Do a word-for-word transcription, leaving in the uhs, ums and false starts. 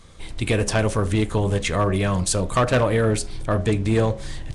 to get a title for a vehicle that you already own. So car title errors are a big deal.